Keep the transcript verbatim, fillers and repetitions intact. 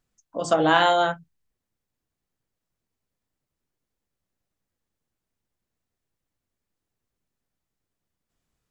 o salada.